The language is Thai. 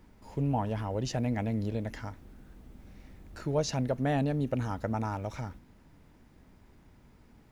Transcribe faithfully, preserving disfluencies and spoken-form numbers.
คุณหมออย่าหาว่าที่ฉันอย่างนั้นอย่างนี้เลยนะคะคือว่าฉันกับแม่เนี่ยมีปัญหากันมานานแล้วค่ะ